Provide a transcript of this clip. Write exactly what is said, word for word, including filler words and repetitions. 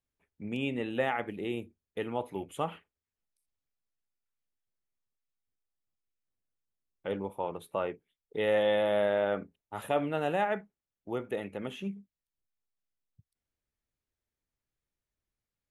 مين اللاعب الايه المطلوب، صح؟ حلو خالص. طيب آه هخمن انا لاعب وابدأ انت، ماشي؟